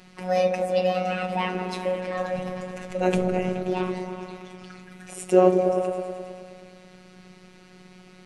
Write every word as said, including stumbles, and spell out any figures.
Because we didn't have that much food coloring. But that's okay. Yeah. Still.